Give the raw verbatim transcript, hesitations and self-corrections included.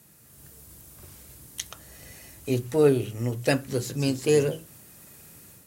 E depois, no tempo da sementeira,